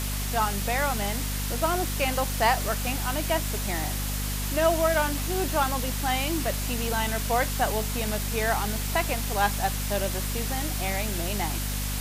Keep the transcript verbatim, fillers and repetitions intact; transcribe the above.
John Barrowman was on the Scandal set working on a guest appearance. No word on who John will be playing, but T V Line reports that we'll see him appear on the second to last episode of the season, airing May ninth.